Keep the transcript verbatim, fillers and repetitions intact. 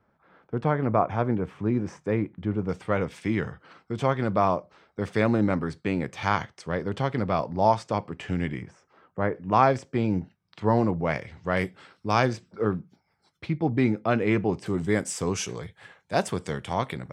They're talking about having to flee the state due to the threat of fear. They're talking about their family members being attacked, right? They're talking about lost opportunities, right? Lives being thrown away, right? Lives or people being unable to advance socially. That's what they're talking about.